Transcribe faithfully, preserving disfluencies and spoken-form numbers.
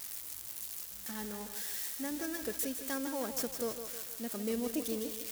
あのなんとなくツイッターの方はちょっとなんかメモ的に